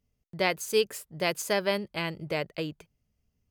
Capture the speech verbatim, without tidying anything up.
Date six, date seven and date eight.